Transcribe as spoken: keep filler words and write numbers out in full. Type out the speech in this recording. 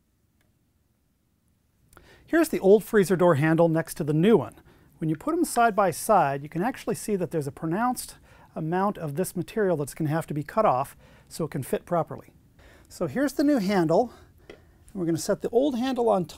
Here's the old freezer door handle next to the new one. When you put them side by side, you can actually see that there's a pronounced amount of this material that's going to have to be cut off so it can fit properly. So here's the new handle. We're going to set the old handle on top.